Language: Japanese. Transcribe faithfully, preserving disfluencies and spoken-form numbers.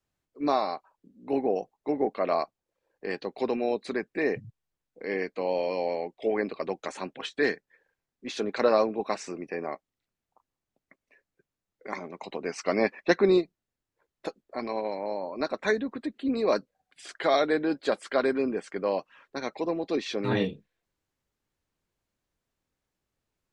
まあ、午後、午後から、えっと、子供を連れて、えっと、公園とかどっか散歩して、一緒に体を動かすみたいな、あの、ことですかね。逆に、たあのーなんか体力的には疲れるっちゃ疲れるんですけど、なんか子供と一緒にはい。